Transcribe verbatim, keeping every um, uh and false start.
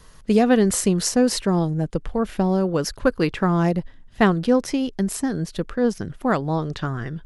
The evidence seemed so strong that the poor fellow was quickly tried, found guilty, and sentenced to prison for a long time.